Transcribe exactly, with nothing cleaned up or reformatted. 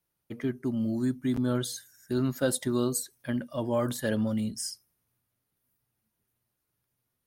Invited to movie premieres, film festivals, and award ceremonies.